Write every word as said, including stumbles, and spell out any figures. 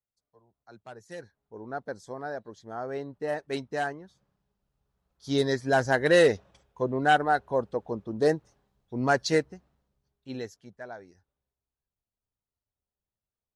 por, al parecer, por una persona de aproximadamente veinte años, quienes las agrede con un arma corto contundente, un machete, y les quita la vida.